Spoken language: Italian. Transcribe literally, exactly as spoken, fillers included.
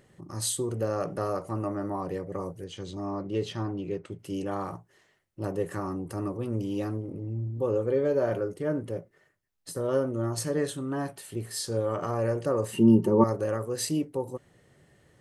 assurda da quando ho memoria proprio, cioè sono dieci anni che tutti la, la decantano, quindi an- boh, dovrei vederla. Ultimamente stavo vedendo una serie su Netflix, ah, in realtà l'ho finita, guarda, era così poco